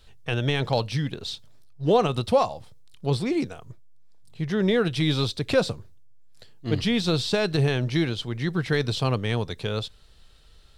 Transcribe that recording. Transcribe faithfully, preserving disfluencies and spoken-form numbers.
and the man called Judas, one of the twelve, was leading them. He drew near to Jesus to kiss him. But mm. Jesus said to him, Judas, would you betray the Son of Man with a kiss?